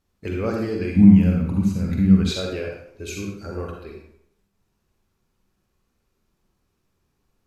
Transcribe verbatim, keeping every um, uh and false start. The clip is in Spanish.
El valle de Iguña lo cruza el río Besaya de sur a norte.